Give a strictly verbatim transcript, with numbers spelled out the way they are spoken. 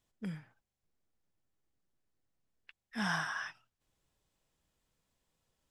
うん。ああ、